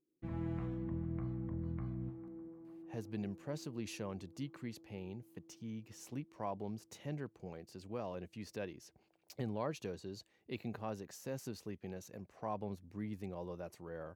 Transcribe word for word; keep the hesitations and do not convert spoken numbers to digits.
has been impressively shown to decrease pain, fatigue, sleep problems, tender points as well in a few studies. In large doses, it can cause excessive sleepiness and problems breathing, although that's rare.